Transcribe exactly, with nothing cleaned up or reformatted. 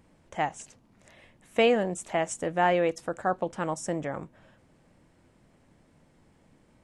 test. Phelan's test evaluates for carpal tunnel syndrome.